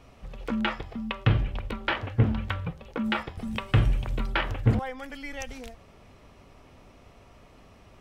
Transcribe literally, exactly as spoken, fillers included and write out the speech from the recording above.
मंडली रेडी है।